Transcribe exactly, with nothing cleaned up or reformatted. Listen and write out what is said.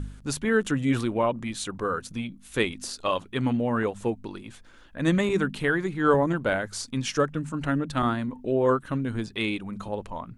The spirits are usually wild beasts or birds, the fates of immemorial folk belief, and they may either carry the hero on their backs, instruct him from time to time, or come to his aid when called upon.